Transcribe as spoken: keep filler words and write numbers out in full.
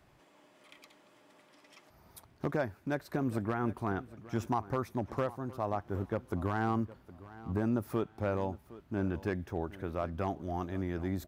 Okay, next comes the ground clamp. Just my personal preference, I like to hook up the ground, then the foot pedal, then the TIG torch, because I don't want any of these